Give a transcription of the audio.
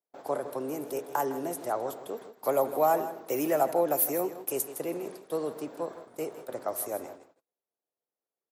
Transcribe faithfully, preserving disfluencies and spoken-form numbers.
correspondiente al mes de agosto, con lo cual pedirle a la población que extreme todo tipo de precauciones.